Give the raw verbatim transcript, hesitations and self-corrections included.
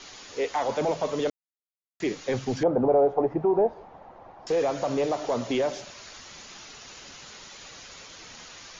eh, agotemos los cuatro millones. Es decir, en función del número de solicitudes, serán también las cuantías